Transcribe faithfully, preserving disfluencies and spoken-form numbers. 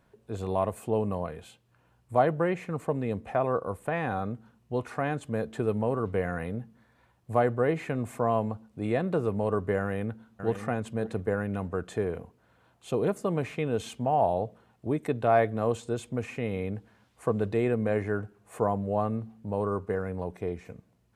There's a lot of flow noise. Vibration from the impeller or fan will transmit to the motor bearing. Vibration from the end of the motor bearing will transmit to bearing number two. So if the machine is small, we could diagnose this machine from the data measured from one motor bearing location.